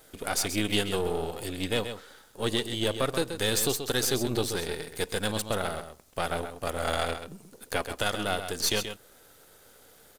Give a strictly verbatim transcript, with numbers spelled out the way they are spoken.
a seguir viendo el video. Oye, y aparte de estos tres segundos de, que tenemos para, para, para captar la atención,